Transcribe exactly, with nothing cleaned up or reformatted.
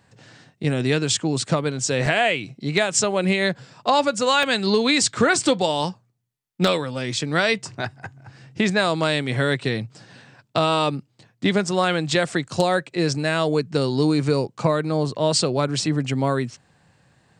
you know, the other schools come in and say, "Hey, you got someone here, offensive lineman Luis Cristobal, no relation, right? He's now a Miami Hurricane." Um, defensive lineman Jeffrey Clark is now with the Louisville Cardinals. Also, wide receiver Jamari